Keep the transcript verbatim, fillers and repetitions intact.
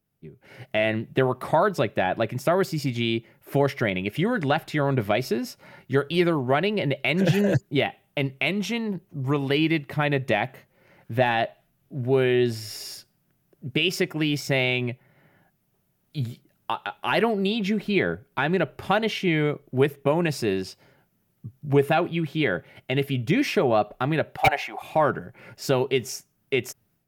you. And there were cards like that, like in Star Wars C C G Force Training. If you were left to your own devices, you're either running an engine, yeah, an engine-related kind of deck that was basically saying, I, I don't need you here. I'm going to punish you with bonuses without you here. And if you do show up, I'm going to punish you harder. So it's it's